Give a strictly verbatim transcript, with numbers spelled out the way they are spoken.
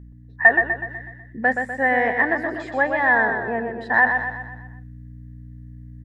حلو. بس آه، انا ذوقي شويه، يعني مش عارفه.